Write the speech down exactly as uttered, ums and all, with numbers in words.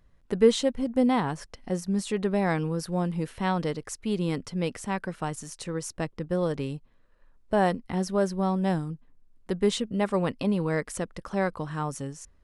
The bishop had been asked, as Mister de Baron was one who found it expedient to make sacrifices to respectability, but, as was well known, the bishop never went anywhere except to clerical houses.